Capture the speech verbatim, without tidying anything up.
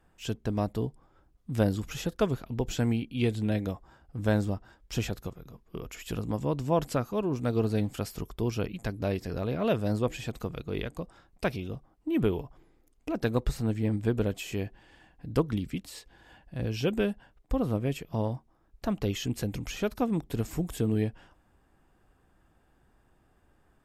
przed tematu węzłów przesiadkowych, albo przynajmniej jednego węzła przesiadkowego. Były oczywiście rozmowy o dworcach, o różnego rodzaju infrastrukturze itd., itd., ale węzła przesiadkowego jako takiego nie było. Dlatego postanowiłem wybrać się do Gliwic, żeby porozmawiać o tamtejszym centrum przesiadkowym, które funkcjonuje